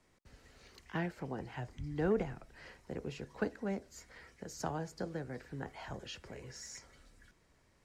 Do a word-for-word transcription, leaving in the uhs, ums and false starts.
I, for one, have no doubt that it was your quick wits that saw us delivered from that hellish place.